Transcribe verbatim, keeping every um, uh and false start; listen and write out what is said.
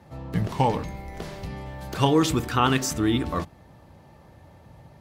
in color. Colors with Connex three are